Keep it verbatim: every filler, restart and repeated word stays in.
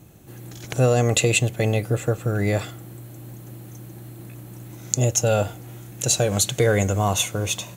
The Lamentations by Nigriffer Faria. It's, uh, decided wants to bury in the moss first.